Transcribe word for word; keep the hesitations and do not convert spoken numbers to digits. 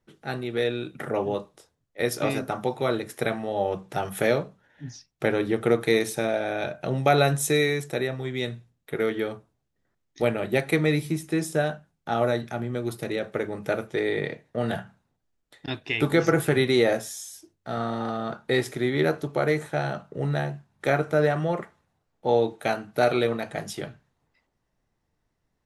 a nivel robot. Es, o sea, Sí, tampoco al extremo tan feo, sí, pero yo creo que esa, un balance estaría muy bien, creo yo. Bueno, ya que me dijiste esa, ahora a mí me gustaría preguntarte una. ok, ¿Tú qué este, preferirías? Ah, ¿escribir a tu pareja una carta de amor o cantarle una canción?